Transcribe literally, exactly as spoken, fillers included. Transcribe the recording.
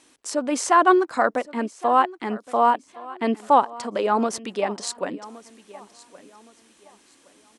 So they sat on the carpet and thought and thought and thought till they almost began to squint.